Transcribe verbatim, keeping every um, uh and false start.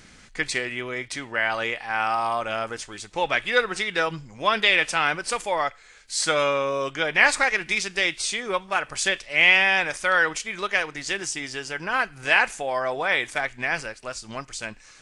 continuing to rally out of its recent pullback. You know the routine, though, one day at a time, but so far, so good. NASDAQ had a decent day, too, up about a percent and a third. What you need to look at with these indices is they're not that far away. In fact, NASDAQ's less than one percent